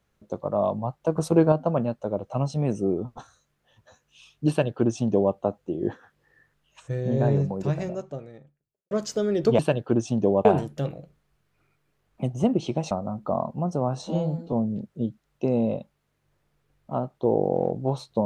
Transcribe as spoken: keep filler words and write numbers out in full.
ったから、全くそれが頭にあったから楽しめず、時差に苦しんで終わったっていう苦いへえ、思い出大か変だな。ったね。それはちなみにどいや、こ時差に苦しんで終わっに行ったの？え全部東かなんか、まずワシンあトン行って、あと、ボストン